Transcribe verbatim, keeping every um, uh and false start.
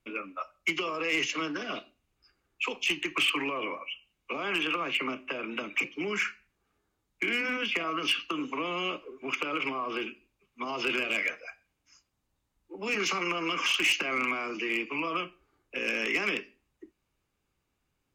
İdarə etmədə çox ciddi qüsurlar var. Rayon icra hakimiyyətlərindən tutmuş, düz gəldim çıxdım bura müxtəlif nazir, nazirlərə qədər. Bu insanlarla xüsus işlənilməlidir. Bunların, e, yəni